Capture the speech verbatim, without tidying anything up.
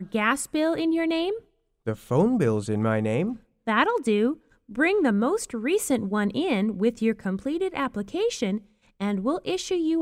gas bill in your name? The phone bill's in my name. That'll do. Bring the most recent one in with your completed application, and we'll issue you